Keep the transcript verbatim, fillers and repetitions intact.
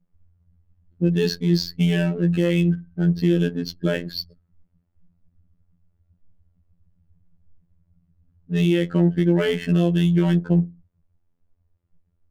The disk is here again until it is placed. The uh, configuration of the joint comp